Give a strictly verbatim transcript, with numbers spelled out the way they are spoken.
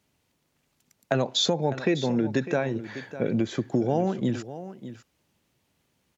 Alors, sans rentrer dans le détail euh, de ce courant, il faut